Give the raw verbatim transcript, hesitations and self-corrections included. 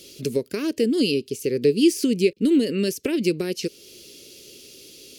адвокати, ну і якісь рядові судді. Ну, ми, ми справді бачили